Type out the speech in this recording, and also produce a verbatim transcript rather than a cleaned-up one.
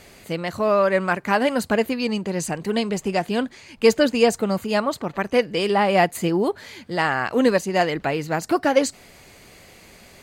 Mejor enmarcada y nos parece bien interesante. Una investigación que estos días conocíamos por parte de la E H U, la Universidad del País Vasco. Cades